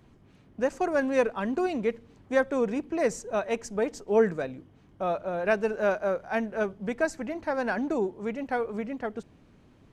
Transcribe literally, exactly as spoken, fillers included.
Therefore, when we are undoing it, we have to replace uh, x by its old value uh, uh, rather uh, uh, and uh, because we did not have an undo, we did not have we did not have to